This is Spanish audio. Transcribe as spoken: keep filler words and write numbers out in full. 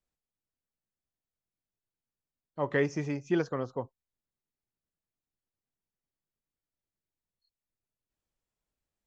Ok, sí, sí, sí las conozco.